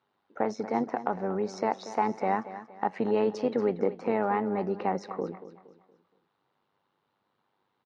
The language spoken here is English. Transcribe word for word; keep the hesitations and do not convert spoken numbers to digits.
President of a research center affiliated with the Tehran Medical School.